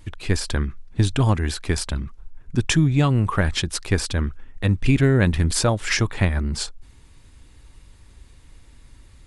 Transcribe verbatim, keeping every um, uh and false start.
It kissed him, his daughters kissed him, the two young Cratchits kissed him, and Peter and himself shook hands.